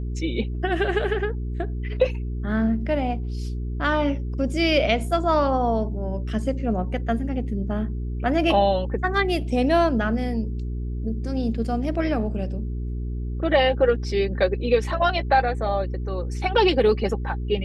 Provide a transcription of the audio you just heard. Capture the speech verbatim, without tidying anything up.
지. 아, 그래. 아, 굳이 애써서 뭐 가실 필요는 없겠다는 생각이 든다. 만약에 어, 그, 상황이 되면 나는 늦둥이 도전해보려고 그래도. 그래, 그렇지. 그러니까 이게 상황에 따라서 이제 또 생각이 그리고 계속 바뀌니까.